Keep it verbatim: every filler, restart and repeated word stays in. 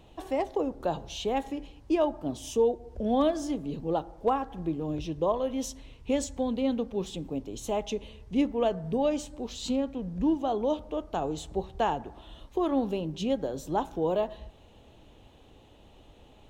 O café foi o carro-chefe e alcançou onze vírgula quatro bilhões de dólares, respondendo por cinquenta e sete vírgula dois por cento do valor total exportado. Foram vendidas lá fora